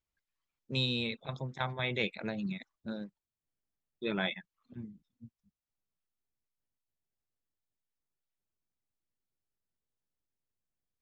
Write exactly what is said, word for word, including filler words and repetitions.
มีความทรงจำวัยเด็กอะไรอย่างเงี้ยเออคืออะไรอ่ะอืม